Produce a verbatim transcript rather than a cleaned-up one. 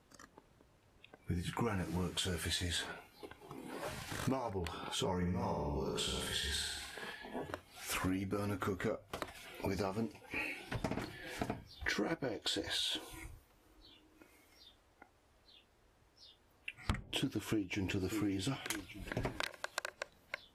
with its granite work surfaces. Marble, sorry, marble work surfaces. Three burner cooker with oven. Trap access to the fridge and to the freezer.